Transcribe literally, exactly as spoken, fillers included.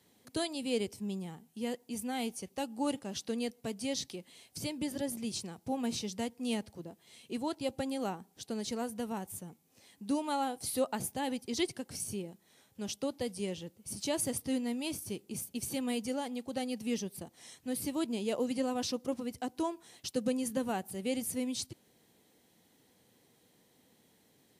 Кто не верит в меня? Я, и знаете, так горько, что нет поддержки, всем безразлично, помощи ждать неоткуда. И вот я поняла, что начала сдаваться. Думала все оставить и жить, как все. Но что-то держит. Сейчас я стою на месте, и, и все мои дела никуда не движутся. Но сегодня я увидела вашу проповедь о том, чтобы не сдаваться, верить в свои мечты.